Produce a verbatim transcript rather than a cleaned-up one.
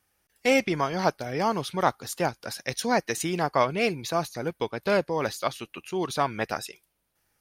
Eebimaa juhataja Jaanus Murakas teatas, et suhetes Hiinaga on eelmise aasta lõpuga tõepoolest astutud suur samm edasi.